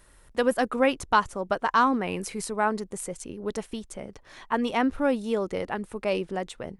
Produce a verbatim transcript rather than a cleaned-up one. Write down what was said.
There was a great battle, but the Almains who surrounded the city were defeated, and the emperor yielded and forgave Ledgwin.